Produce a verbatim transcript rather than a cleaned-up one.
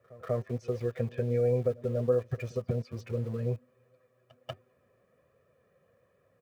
conferences were continuing, but the number of participants was dwindling.